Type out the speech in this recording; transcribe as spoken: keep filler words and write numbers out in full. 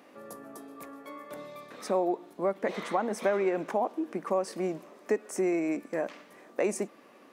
So work package one is very important because we did the uh, basic